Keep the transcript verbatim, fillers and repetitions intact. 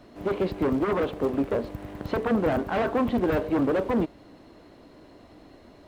de Gestión de Obras Públicas se pondrán a la consideración de la Comisión